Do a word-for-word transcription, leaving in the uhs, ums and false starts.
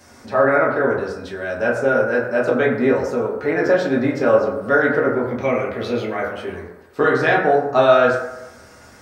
Target, I don't care what distance you're at. That's a, that, that's a big deal. So paying attention to detail is a very critical component of precision rifle shooting. For example, uh,